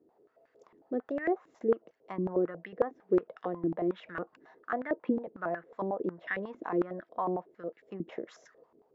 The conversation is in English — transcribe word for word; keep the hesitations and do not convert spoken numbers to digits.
Materials slipped and were the biggest weight on the benchmark, underpinned by a fall in Chinese iron ore futures.